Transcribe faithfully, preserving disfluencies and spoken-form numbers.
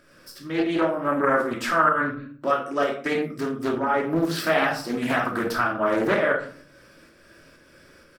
maybe you don't remember every turn, but like they, the, the ride moves fast and you have a good time while you're there.